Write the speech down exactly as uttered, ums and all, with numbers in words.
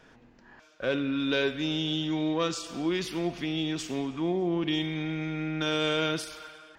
الذي يوسوس في صدور الناس